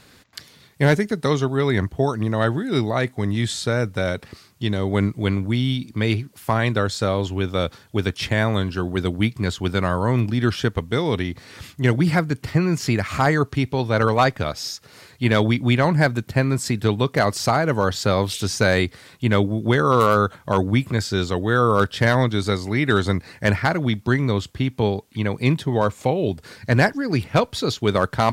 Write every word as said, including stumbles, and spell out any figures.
And I think that those are really important. You know, I really like when you said that, you know, when when we may find ourselves with a with a challenge or with a weakness within our own leadership ability, you know, we have the tendency to hire people that are like us. You know, we, we don't have the tendency to look outside of ourselves to say, you know, where are our, our weaknesses or where are our challenges as leaders, and, and how do we bring those people, you know, into our fold? And that really helps us with our